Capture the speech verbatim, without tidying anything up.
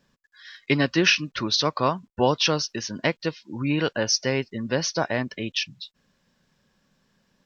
In addition to soccer, Borchers is an active real estate investor and agent.